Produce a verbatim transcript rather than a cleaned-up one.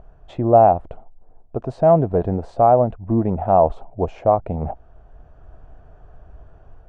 She laughed, but the sound of it in the silent, brooding house was shocking.